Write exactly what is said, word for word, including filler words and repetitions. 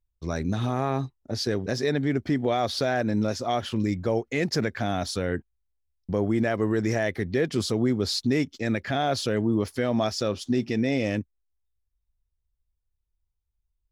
like, nah. I said, let's interview the people outside and let's actually go into the concert. But we never really had credentials, so we would sneak in the concert. We would film ourselves sneaking in.